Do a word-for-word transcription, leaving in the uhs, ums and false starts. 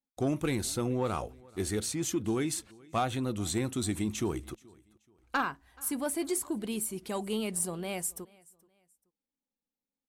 Compreensão oral. Exercício dois, página duzentos e vinte e oito. A. Se você descobrisse que alguém é desonesto,